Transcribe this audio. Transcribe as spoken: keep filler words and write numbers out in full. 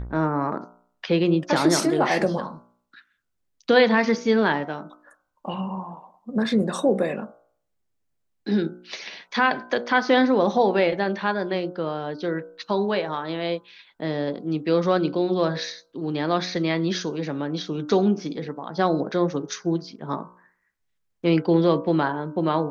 嗯，可以给你他是讲讲这个新来的吗？事情。对，他是新来的。哦，那是你的后辈了。他他他虽然是我的后辈，但他的那个就是称谓哈，因为呃，你比如说你工作十五年到十年，你属于什么？你属于中级是吧？像我这种属于初级哈，因为你工作不满不满五。